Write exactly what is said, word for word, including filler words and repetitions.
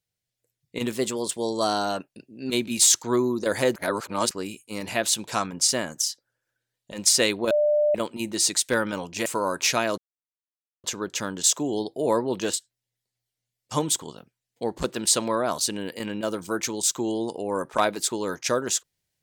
Individuals will uh, maybe screw their head honestly and have some common sense and say, well, we don't need this experimental jet for our child to return to school, or we'll just homeschool them or put them somewhere else in, a, in another virtual school or a private school or a charter school.